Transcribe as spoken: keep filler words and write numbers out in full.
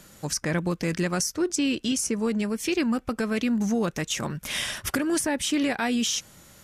работает для вас в студии, и сегодня в эфире мы поговорим вот о чем. В Крыму сообщили о еще